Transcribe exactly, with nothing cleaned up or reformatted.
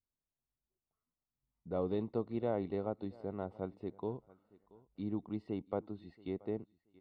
Dauden tokira ailegatu izana azaltzeko hiru krisi aipatu zizkieten